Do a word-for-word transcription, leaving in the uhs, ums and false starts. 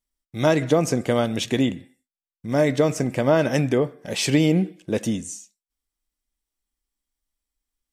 مايك جونسون كمان مش قليل، مايك جونسون كمان عنده عشرين لتيز.